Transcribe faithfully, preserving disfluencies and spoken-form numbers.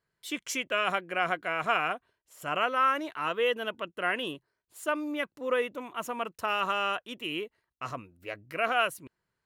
शिक्षिताः ग्राहकाः सरलानि आवेदनपत्राणि सम्यक् पूरयितुम् असमर्थाः इति अहं व्यग्रः अस्मि।